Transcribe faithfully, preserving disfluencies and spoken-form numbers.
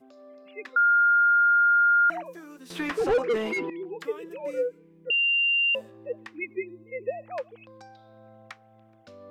Through the streets all day, going to be